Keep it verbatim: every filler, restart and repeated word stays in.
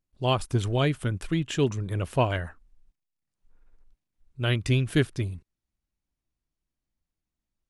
Lost his wife and three children in a fire. nineteen fifteen.